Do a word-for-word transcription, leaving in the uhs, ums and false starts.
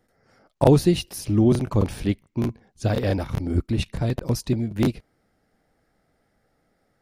Aussichtslosen Konflikten sei er nach Möglichkeit aus dem Weg